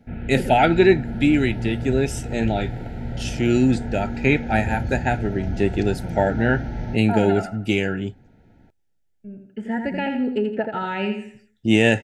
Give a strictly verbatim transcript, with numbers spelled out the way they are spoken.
if I'm gonna be ridiculous and like choose duct tape, I have to have a ridiculous partner and go uh, with Gary. Is that the guy who ate the eyes? Yeah.